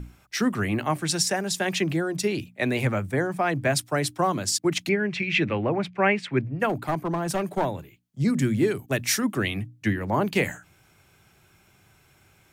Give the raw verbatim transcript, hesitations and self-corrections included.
TruGreen offers a satisfaction guarantee, and they have a verified best price promise, which guarantees you the lowest price with no compromise on quality. You do you. Let TruGreen do your lawn care.